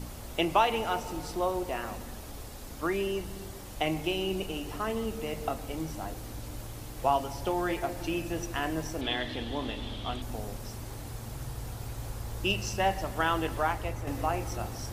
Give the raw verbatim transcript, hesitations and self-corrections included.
inviting us to slow down, breathe, and gain a tiny bit of insight while the story of Jesus and the Samaritan woman unfolds. Each set of rounded brackets invites us